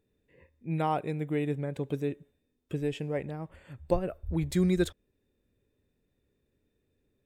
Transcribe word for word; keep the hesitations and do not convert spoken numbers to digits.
not in the greatest mental posi- position right now. But we do need to talk